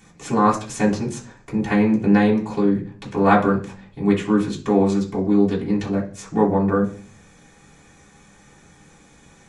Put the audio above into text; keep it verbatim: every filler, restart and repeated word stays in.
This last sentence contained the name clue to the labyrinth in which Rufus Dawes' bewildered intellects were wandering.